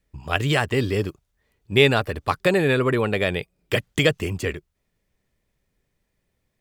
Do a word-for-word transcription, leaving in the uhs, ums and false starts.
మర్యాదే లేదు. నేనతడి పక్కనే నిలబడి ఉండగానే గట్టిగా తేన్చాడు.